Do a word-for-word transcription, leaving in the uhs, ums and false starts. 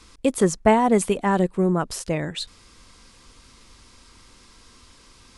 It's as bad as the attic room upstairs.